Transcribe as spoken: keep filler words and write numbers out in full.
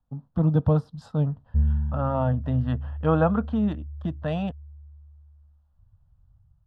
pelo depósito de sangue. Ah, entendi. Eu lembro que, que tem